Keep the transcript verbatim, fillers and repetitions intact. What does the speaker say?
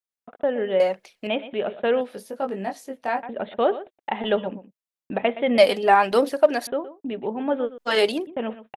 أكتر ناس بيأثّروا في الثقة بالنفس بتاعة الأشخاص أهلهم، باحس إن اللي عندهم ثقة بنفسهم بيبقوا هُم صغيّرين كانوا